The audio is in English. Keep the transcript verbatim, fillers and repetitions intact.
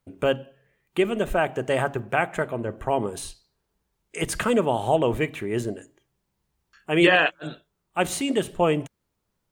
But given the fact that they had to backtrack on their promise, it's kind of a hollow victory, isn't it? I mean, yeah. I've seen this point